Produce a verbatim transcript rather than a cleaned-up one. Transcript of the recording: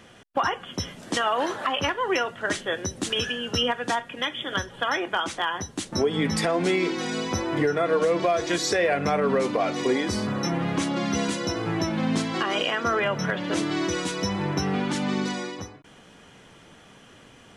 What? No, I am a real person. Maybe we have a bad connection. I'm sorry about that. Will you tell me you're not a robot? Just say I'm not a robot, please. I am a real person.